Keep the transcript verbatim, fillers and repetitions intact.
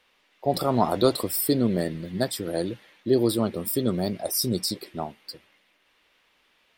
Contrairement à d'autres phénomènes naturels, l'érosion est un phénomène à cinétique lente.